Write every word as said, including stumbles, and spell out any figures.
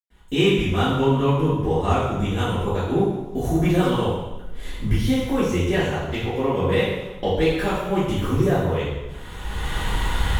এই বিমানবন্দৰটোত বহাৰ সুবিধা নথকাটো অসুবিধাজনক, বিশেষকৈ যেতিয়া যাত্ৰীসকলৰ বাবে অপেক্ষাৰ সময় দীঘলীয়া হয়।